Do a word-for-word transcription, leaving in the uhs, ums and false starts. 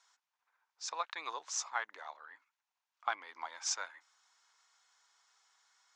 Selecting a little side gallery, I made my essay.